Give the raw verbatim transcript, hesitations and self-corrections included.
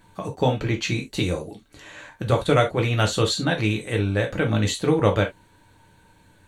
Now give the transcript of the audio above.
kompliċi tiegħu. Doktor Aquilina sostna li l-Prim Ministru Robert